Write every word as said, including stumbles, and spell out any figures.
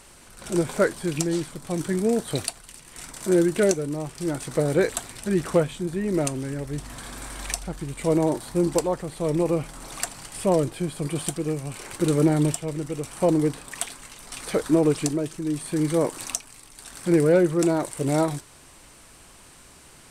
an effective means for pumping water. And there we go then, I think that's about it. Any questions, email me, I'll be happy to try and answer them. But like I say, I'm not a scientist, I'm just a bit of a bit of an amateur having a bit of fun with technology, making these things up. Anyway, over and out for now.